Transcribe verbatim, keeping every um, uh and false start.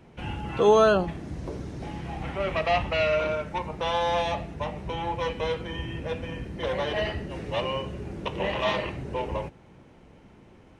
Tôi tôi mà đó là quân mà to bằng tu tôi tôi đi anh đi kiểu này đấy.